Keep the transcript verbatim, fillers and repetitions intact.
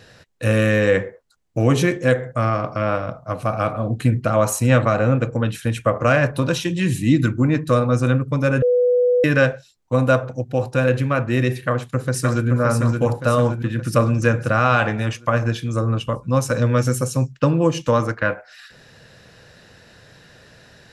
É, hoje é a, a, a, va- a- o quintal assim, a varanda, como é de frente para a praia, é toda cheia de vidro, bonitona, mas eu lembro quando era de madeira, quando a- o portão era de madeira e ficavam os professores ali na- no portão pedindo para os alunos entrarem, né? Os pais deixando os alunos fora. Nossa, é uma sensação tão gostosa, cara.